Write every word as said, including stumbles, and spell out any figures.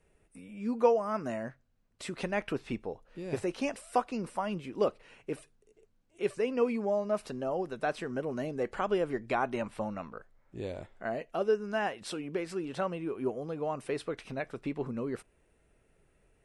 you go on there to connect with people. Yeah. If they can't fucking find you, look, if if they know you well enough to know that that's your middle name, they probably have your goddamn phone number. Yeah. All right. Other than that, so you basically you're telling me you you only go on Facebook to connect with people who know your